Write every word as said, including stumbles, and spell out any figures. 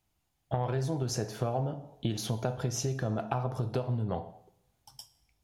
En raison de cette forme, ils sont appréciés comme arbres d'ornement.